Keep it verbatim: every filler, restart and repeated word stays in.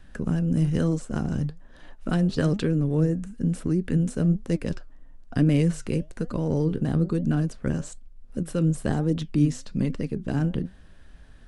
climb the hillside, find shelter in the woods, and sleep in some thicket. I may escape the cold and have a good night's rest, but some savage beast may take advantage.